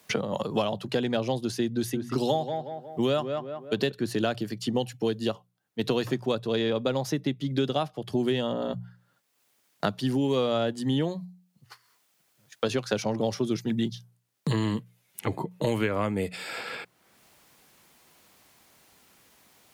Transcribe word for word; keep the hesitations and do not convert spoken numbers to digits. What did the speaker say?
voilà, en tout cas l'émergence de ces, de ces grands joueurs, peut-être que c'est là qu'effectivement tu pourrais te dire, mais t'aurais fait quoi? T'aurais balancé tes pics de draft pour trouver un, un pivot à dix millions? Je suis pas sûr que ça change grand chose au Schmilblick. Mmh. Donc on verra, mais